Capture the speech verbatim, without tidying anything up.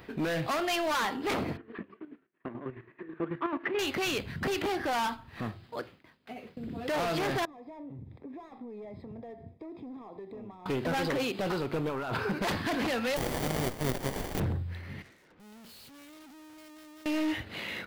네. Only one. OK。哦，可以可以可以配合。嗯。我哎，对，角色好像 rap 也什么的都挺好的，对吗？对，但这首但这首歌没有 rap。也没有。